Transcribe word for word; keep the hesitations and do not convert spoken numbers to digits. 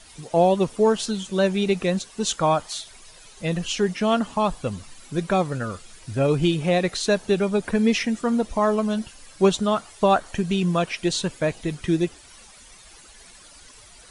of all the forces levied against the Scots, and Sir John Hotham, the governor, though he had accepted of a commission from the Parliament, was not thought to be much disaffected to the